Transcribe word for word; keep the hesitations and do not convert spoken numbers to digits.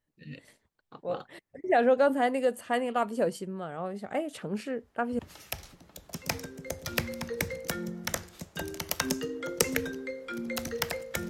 对，好我吧。我就想说刚才那个猜那个蜡笔小新嘛，然后我就想，哎，城市蜡笔小，